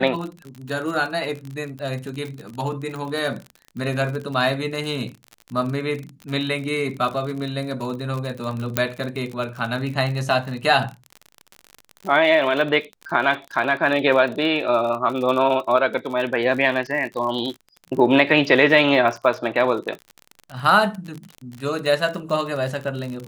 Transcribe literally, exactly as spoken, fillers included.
तो जरूर आना एक दिन, क्योंकि बहुत दिन हो गए मेरे घर पे तुम आए भी नहीं। मम्मी भी मिल लेंगी, पापा भी मिल लेंगे, बहुत दिन हो गए, तो हम लोग बैठ करके एक बार खाना भी खाएंगे साथ में, क्या? हाँ यार, मतलब देख, खाना खाना खाने के बाद भी अ, हम दोनों, और अगर तुम्हारे भैया भी आना चाहें तो हम घूमने कहीं चले जाएंगे आसपास में, क्या बोलते हो? हाँ, जो जैसा तुम कहोगे वैसा कर लेंगे,